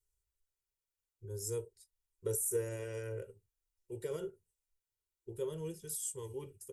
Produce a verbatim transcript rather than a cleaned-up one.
بالظبط. بس آه، وكمان وكمان ويل سميث مش موجود،